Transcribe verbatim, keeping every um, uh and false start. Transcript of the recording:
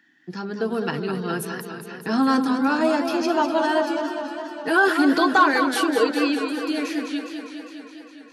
他们都会买六合彩，然后呢，他说：“哎呀，天蝎老婆来了！”然后很多大人去围着一部电视剧。